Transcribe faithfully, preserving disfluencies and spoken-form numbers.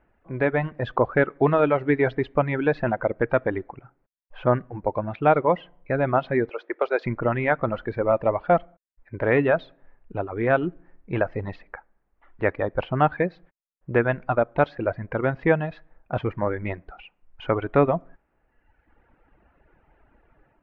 Deben escoger uno de los vídeos disponibles en la carpeta película. Son un poco más largos y además hay otros tipos de sincronía con los que se va a trabajar, entre ellas la labial y la cinésica. Ya que hay personajes, deben adaptarse las intervenciones a sus movimientos, sobre todo